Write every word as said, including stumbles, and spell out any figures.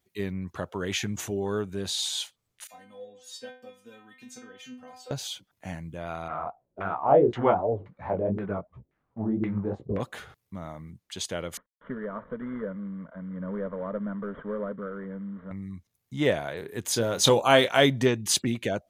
in preparation for this final step of the reconsideration process. And uh, uh, I as well had ended up reading this book um, just out of curiosity, and, and, you know, we have a lot of members who are librarians. And yeah, it's uh, so I, I did speak at